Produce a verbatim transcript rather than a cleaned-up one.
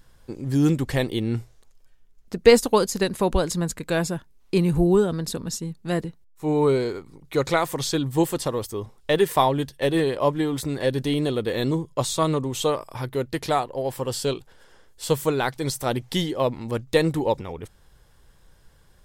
viden, du kan inden. Det bedste råd til den forberedelse, man skal gøre sig ind i hovedet, om man så må sige. Hvad er det? Få øh, gjort klar for dig selv, hvorfor tager du afsted? Er det fagligt? Er det oplevelsen? Er det det ene eller det andet? Og så når du så har gjort det klart over for dig selv, så få lagt en strategi om, hvordan du opnår det.